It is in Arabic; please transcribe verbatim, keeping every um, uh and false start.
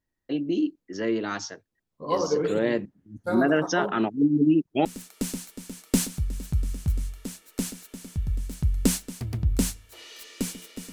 قلبي زي العسل. اه ده يا باشا الذكريات في فعلا المدرسة صح. أنا عمري